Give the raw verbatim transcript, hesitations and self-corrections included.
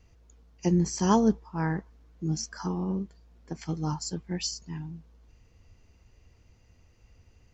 and the solid part was called the Philosopher's Stone.